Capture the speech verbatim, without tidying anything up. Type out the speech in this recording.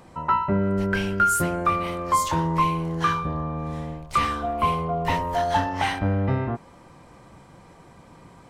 The baby sleeping in the straw pillow down in Bethlehem.